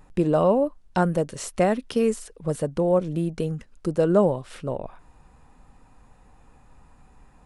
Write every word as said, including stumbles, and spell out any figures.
Below, under the staircase, was a door leading to the lower floor.